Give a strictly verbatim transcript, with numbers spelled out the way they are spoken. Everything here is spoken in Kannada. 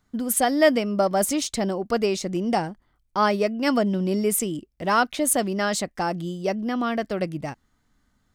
ದು ಸಲ್ಲದೆಂಬ ವಸಿಷ್ಠನ ಉಪದೇಶದಿಂದ ಆ ಯಜ್ಞವನ್ನು ನಿಲ್ಲಿಸಿ ರಾಕ್ಷಸ ವಿನಾಶಕ್ಕಾಗಿ ಯಜ್ಞ ಮಾಡತೊಡಗಿದ.